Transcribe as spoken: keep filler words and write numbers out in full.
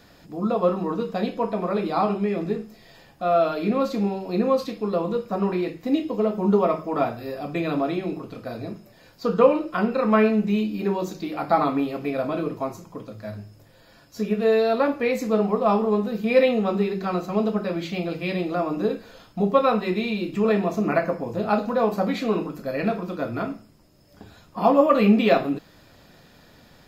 உள்ள வரும்பொழுது தனிப்பட்ட முறையில் யாருமே வந்து யூனிவர்சிட்டி யூனிவர்சிட்டிக்குள்ள வந்து தன்னுடைய திணிப்புகளை கொண்டு வரக்கூடாது அப்படிங்கிற மாதிரியும் கொடுத்துருக்காங்க. So don't undermine the university autonomy அப்படிங்கிற மாதிரி ஒரு கான்செப்ட் கொடுத்துருக்காரு. ஸோ இதெல்லாம் பேசி வரும்போது அவர் வந்து ஹியரிங் வந்து இதுக்கான சம்பந்தப்பட்ட விஷயங்கள் ஹியரிங்லாம் வந்து முப்பதாம் தேதி ஜூலை மாதம் நடக்க போகுது. அதுக்கு முன்னாடி அவர் சபிஷன் ஒன்று கொடுத்துருக்காரு. என்ன கொடுத்துருக்காருன்னா, ஆல் ஓவர் இந்தியா வந்து